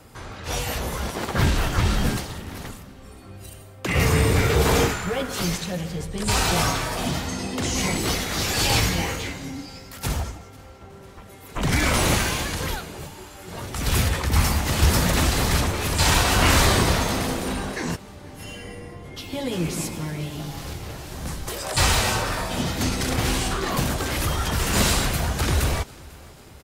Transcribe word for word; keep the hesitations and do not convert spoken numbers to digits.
Red team's turret has been destroyed. Killing spree.